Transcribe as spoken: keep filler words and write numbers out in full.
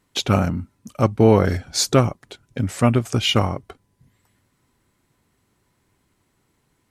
Each time, a boy stopped in front of the shop.